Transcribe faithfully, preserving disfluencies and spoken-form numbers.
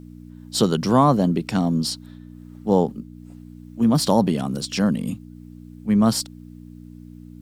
So the draw then becomes, well, we must all be on this journey. We must